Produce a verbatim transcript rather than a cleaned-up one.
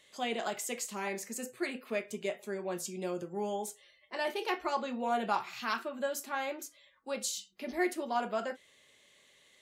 Played it like six times because it's pretty quick to get through once you know the rules. And I think I probably won about half of those times, which compared to a lot of other